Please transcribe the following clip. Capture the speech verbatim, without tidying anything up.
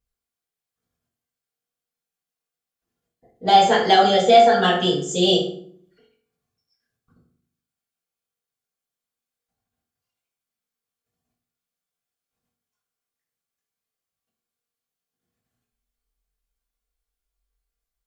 La, de San, la Universidad de San Martín, sí.